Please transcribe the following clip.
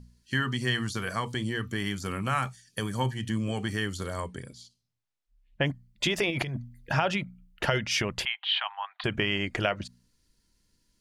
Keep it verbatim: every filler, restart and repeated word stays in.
Here are behaviors that are helping, here are behaviors that are not, and we hope you do more behaviors that are helping us. And do you think you can, how do you coach or teach someone to be collaborative?